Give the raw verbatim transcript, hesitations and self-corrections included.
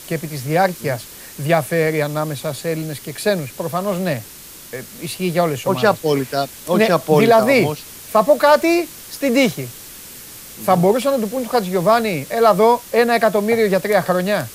και επί της διάρκειας διαφέρει ανάμεσα σε Έλληνες και ξένους? Προφανώς ναι. Ε, ισχύει για όλες τις ομάδες. Όχι απόλυτα. Όχι ναι, απόλυτα δηλαδή, όμως. Θα πω κάτι στην τύχη. Mm. Θα μπορούσαν να του πούν του Χατζηγιοβάνη, έλα εδώ, ένα εκατομμύριο για τρία χρόνια.